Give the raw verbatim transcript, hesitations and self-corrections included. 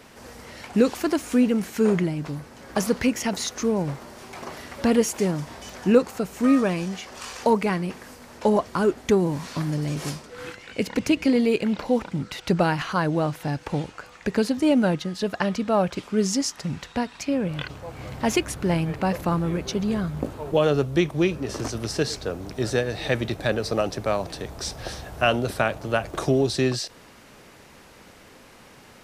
Look for the Freedom Food label, as the pigs have straw. Better still, look for free range, organic or outdoor on the label. It's particularly important to buy high welfare pork because of the emergence of antibiotic-resistant bacteria, as explained by farmer Richard Young. One of the big weaknesses of the system is a heavy dependence on antibiotics and the fact that that causes